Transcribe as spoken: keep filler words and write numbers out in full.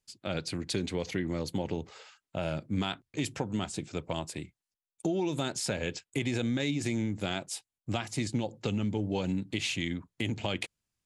uh, to return to our three Wales model uh, map, is problematic for the party. All of that said, it is amazing that that is not the number one issue in Plaid